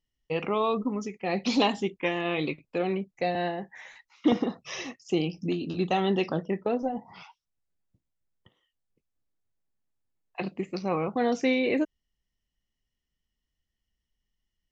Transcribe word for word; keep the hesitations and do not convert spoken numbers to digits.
de rock, música clásica, electrónica, sí, di- literalmente cualquier cosa, artistas ahora. Bueno, sí, eso